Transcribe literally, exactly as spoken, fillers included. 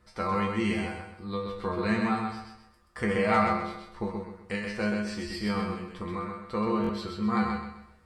Hasta hoy día, los problemas creados por esta decisión de tomar todo en sus manos